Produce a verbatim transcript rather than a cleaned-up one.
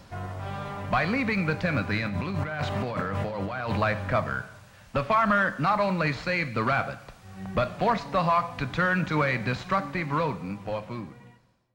By leaving the timothy and bluegrass border for wildlife cover, the farmer not only saved the rabbit, but forced the hawk to turn to a destructive rodent for food.